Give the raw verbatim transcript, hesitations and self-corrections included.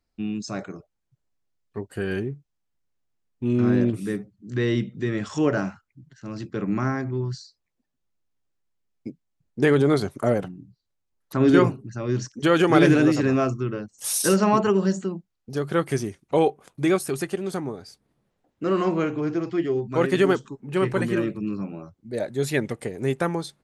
un sacro. Ok. A ver, Mm, de, de, de mejora. Están los hipermagos. Diego, yo no sé. A ver, Mm, Está muy duro. yo, Está muy duro. yo, yo me Creo que es de alejo las de los decisiones Sama. más duras. ¿De los Amato coges tú? Yo creo que sí. O diga usted, ¿usted quiere unos Amodas? No, no, no, coge- cógete lo tuyo. Más Porque bien yo me, busco yo me qué puedo elegir combina bien un... con los Amato. Vea, yo siento que necesitamos